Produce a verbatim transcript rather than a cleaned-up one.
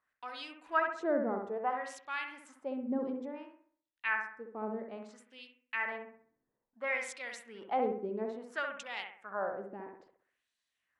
Are you quite sure, Doctor, that her spine has sustained no injury? Asked the father anxiously, adding, There is scarcely anything I should so dread for her as that.